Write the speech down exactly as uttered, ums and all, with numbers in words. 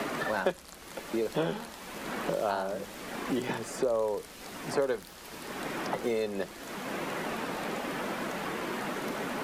Wow, beautiful. Uh, yeah, so sort of in